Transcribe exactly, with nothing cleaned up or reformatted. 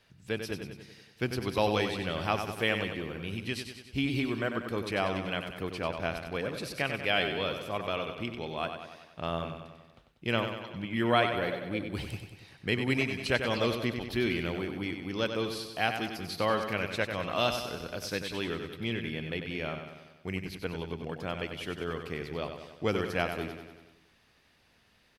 Vincent, Vincent was always, you know, how's the family doing? I mean, he just, he, he remembered Coach Al even after Coach Al passed away. That was just kind of the guy he was. Thought about other people a lot. Um, you know, you're right, Greg. We, we, maybe we need to check on those people too. You know, we, we, we let those athletes and stars kind of check on us, essentially, or the community, and maybe uh, we need to spend a little bit more time making sure they're okay as well, whether it's athletes,